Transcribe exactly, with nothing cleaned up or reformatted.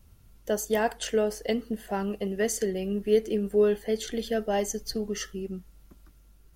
Das Jagdschloss Entenfang in Wesseling wird ihm wohl fälschlicherweise zugeschrieben.